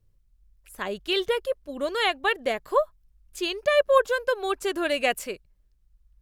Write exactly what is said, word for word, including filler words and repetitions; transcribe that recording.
সাইকেলটা কি পুরনো একবার দেখো। চেনটাই পর্যন্ত মরচে ধরে গেছে।